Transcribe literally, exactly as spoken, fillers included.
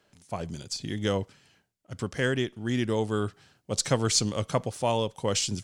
five minutes. Here you go. I prepared it, read it over. Let's cover some a couple follow-up questions